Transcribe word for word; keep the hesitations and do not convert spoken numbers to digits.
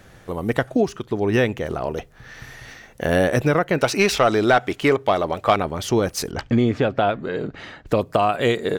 mikä kuusikymmentäluvun Jenkeillä oli. Että ne rakentaisi Israelin läpi kilpailevan kanavan Suezille. Niin, sieltä tota,